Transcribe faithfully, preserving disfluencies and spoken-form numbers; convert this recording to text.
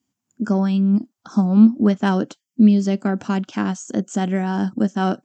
going home without music or podcasts, et cetera, without